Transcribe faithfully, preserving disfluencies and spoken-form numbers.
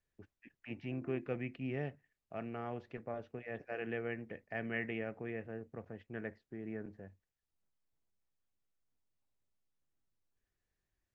उसने टीचिंग कोई कभी की है, और ना उसके पास कोई ऐसा रिलेवेंट एमएड या कोई ऐसा प्रोफेशनल एक्सपीरियंस है।